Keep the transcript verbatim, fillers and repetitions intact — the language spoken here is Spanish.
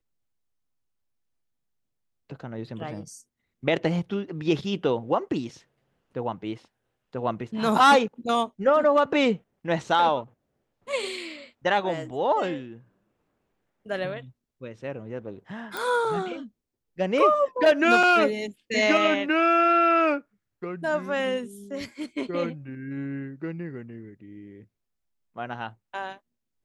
Toscano, yo cien por ciento. Rayos. Berta, es tu viejito. One Piece. Esto es One Piece. Esto es One Piece. No, ¡ay! No, no, no One Piece. No es Sao. Dragon pues, Ball. Dale, a ver. Puede ser. ¿No? Ya, pero... ¡Gané! ¡Gané! ¡Gané! No puede ser. ¡Gané! ¡Gané! No puede ser. ¡Gané! ¡Gané, gané, gané! Bueno, ajá. Ah.